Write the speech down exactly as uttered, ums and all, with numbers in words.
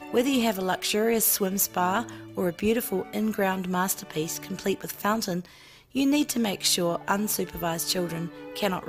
Whether you have a luxurious swim spa or a beautiful in-ground masterpiece complete with fountain, you need to make sure unsupervised children cannot